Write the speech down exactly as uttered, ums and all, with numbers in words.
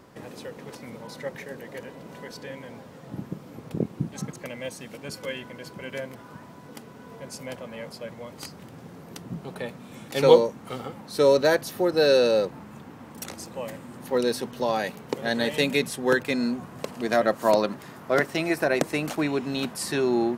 I had to start twisting the whole structure to get it to twist in, and it just gets kind of messy, but this way you can just put it in and cement on the outside once. Okay. And so, what, uh-huh. so that's for the supply. For the supply, for the and frame. I think it's working without a problem. Other thing is that I think we would need to